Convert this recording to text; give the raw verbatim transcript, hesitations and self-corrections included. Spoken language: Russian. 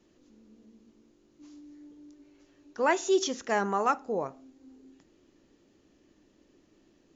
классическое молоко